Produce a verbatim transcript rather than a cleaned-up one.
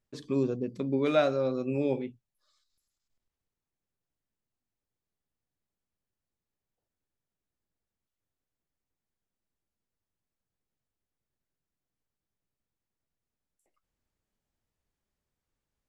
escluso, ho detto, boh, quella sono, sono nuovi.